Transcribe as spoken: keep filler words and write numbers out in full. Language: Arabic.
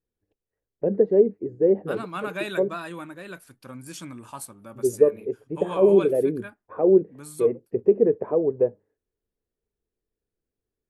فانت شايف ازاي احنا انا ما انا جاي لك بتحصل. بقى، ايوه انا جاي لك في الترانزيشن اللي حصل ده، بس بالظبط، يعني في هو هو تحول غريب، الفكره. تحول. يعني بالظبط. تفتكر التحول ده